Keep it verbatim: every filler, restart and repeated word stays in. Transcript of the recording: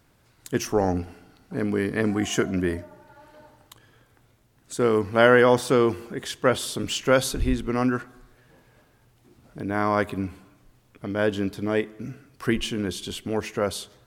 It's wrong, and we and we shouldn't be. So Larry also expressed some stress that he's been under. And now I can imagine tonight preaching is just more stress.